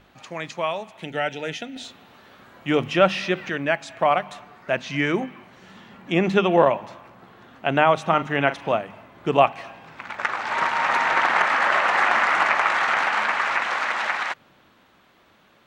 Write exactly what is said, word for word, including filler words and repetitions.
twenty twelve, congratulations. You have just shipped your next product, that's you, into the world. And now it's time for your next play. Good luck.